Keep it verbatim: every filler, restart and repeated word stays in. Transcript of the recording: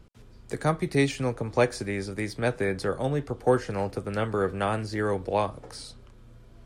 The computational complexities of these methods are only proportional to the number of non-zero blocks.